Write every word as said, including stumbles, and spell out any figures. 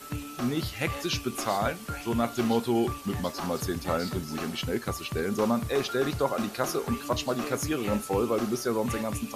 nicht hektisch bezahlen, so nach dem Motto, mit maximal zehn Teilen können Sie sich an die Schnellkasse stellen, sondern ey, stell dich doch an die Kasse und quatsch mal die Kassiererin voll, weil du bist ja sonst den ganzen Tag